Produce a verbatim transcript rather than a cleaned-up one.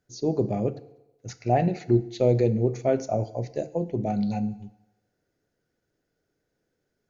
ist so gebaut, dass kleine Flugzeuge notfalls auch auf der Autobahn landen.